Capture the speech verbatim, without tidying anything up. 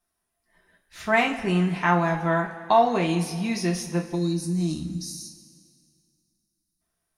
Franklin, however, always uses the boys' names.